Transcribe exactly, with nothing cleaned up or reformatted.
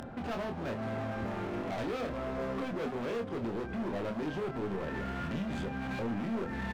qu'à rentrer. Par ailleurs, que Gwenon entre de retour à la maison pour Noël. Lise, en lieu,